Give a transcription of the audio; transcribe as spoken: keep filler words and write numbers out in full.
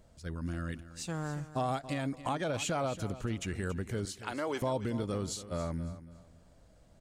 They were married. Sure. Uh, and I got a shout out to the preacher here, because I know we've all been to those um,